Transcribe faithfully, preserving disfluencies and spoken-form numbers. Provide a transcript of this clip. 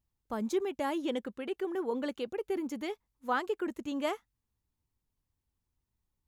பஞ்சு மிட்டாய் எனக்கு பிடிக்கும்னு உங்களுக்கு எப்படி தெரிஞ்சது? வாங்கி குடுத்துட்டீங்க.